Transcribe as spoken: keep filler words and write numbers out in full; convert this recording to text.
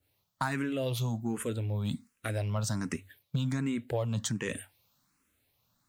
I will also go for the movie. అది అనమాట సంగతి. మీకు కానీ ఈ పాడ్ నచ్చుంటే